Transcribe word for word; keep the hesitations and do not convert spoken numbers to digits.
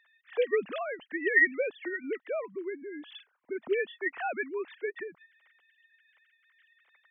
Over time, the young investor looked out the windows, but wished the cabin was fitted.